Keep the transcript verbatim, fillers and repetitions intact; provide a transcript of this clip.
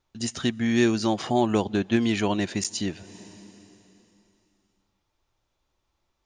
distribués aux enfants lors de demi-journées festives.